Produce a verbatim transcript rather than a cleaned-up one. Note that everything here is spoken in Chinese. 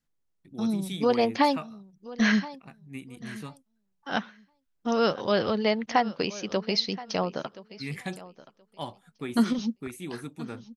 我进嗯，去我连看，我也超啊，你你你说，啊，我我我连看鬼戏都会睡觉的。你在看哦，鬼戏鬼戏我是不能